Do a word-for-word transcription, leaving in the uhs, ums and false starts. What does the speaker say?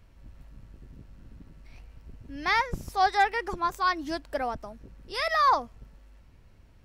मैं सोल्जर के घमासान युद्ध करवाता हूँ। ये लो।